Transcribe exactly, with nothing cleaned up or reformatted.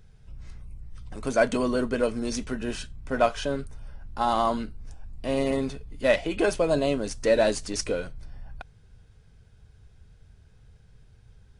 because I do a little bit of music produ production. Um, and yeah, he goes by the name as Dead As Disco.